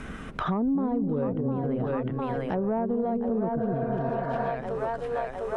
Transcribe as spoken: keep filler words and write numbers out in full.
Upon my word, Amelia, I rather like the look of you.